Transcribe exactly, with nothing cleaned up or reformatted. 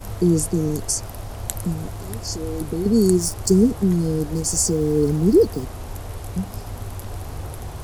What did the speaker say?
is that uh, actually babies don't need necessarily immediate good